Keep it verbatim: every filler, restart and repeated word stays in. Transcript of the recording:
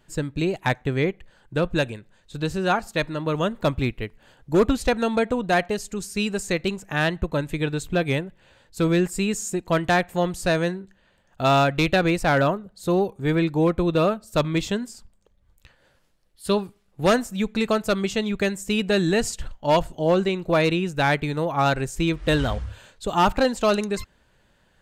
simply activate the plugin. So this is our step number one completed. Go to step number two, that is to see the settings and to configure this plugin. So we'll see contact form seven uh, database add-on. So we will go to the submissions. So once you click on submission, you can see the list of all the inquiries that you know are received till now. So after installing this